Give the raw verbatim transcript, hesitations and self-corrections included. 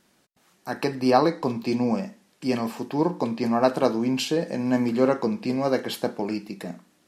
Aquest diàleg continua, i en el futur continuarà traduint-se en una millora contínua d'aquesta política.